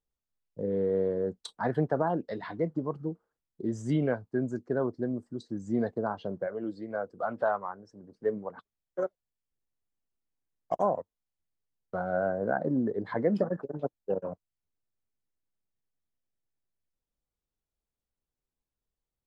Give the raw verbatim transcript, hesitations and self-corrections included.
آه، عارف انت بقى الحاجات دي برضو، الزينة تنزل كده وتلم فلوس للزينة كده عشان تعملوا زينة، تبقى انت مع الناس اللي بتلم ولا حاجة. اه. فلا ال- الحاجات دي عايز اقول لك.